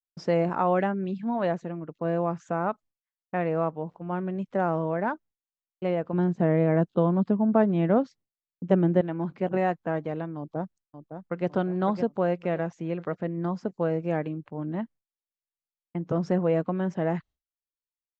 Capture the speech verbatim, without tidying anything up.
Entonces, ahora mismo voy a hacer un grupo de WhatsApp, le agrego a vos como administradora, le voy a comenzar a agregar a todos nuestros compañeros y también tenemos que redactar ya la nota, nota, porque esto no se puede quedar así, el profe no se puede quedar impune. Entonces voy a comenzar a